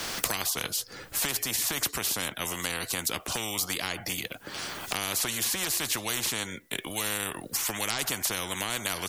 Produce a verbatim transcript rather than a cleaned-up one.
process. fifty-six percent of Americans oppose the idea. Uh, so you see a situation where, from what I can tell in my analysis,